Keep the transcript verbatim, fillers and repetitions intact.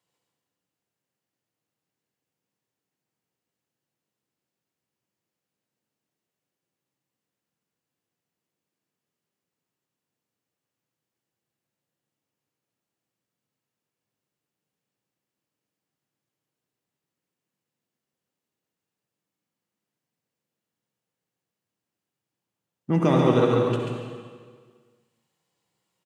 Nunca más volverá a ocurrir.